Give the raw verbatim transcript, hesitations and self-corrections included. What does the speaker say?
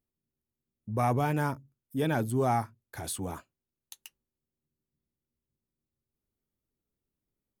Babana yana zuwa kasuwa.